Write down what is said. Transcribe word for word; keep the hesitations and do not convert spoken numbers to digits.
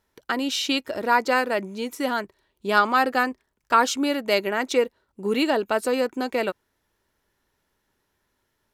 आनी शीख राजा रणजीतसिंहान ह्या मार्गान काश्मीर देगणाचेर घुरी घालपाचो यत्न केलो.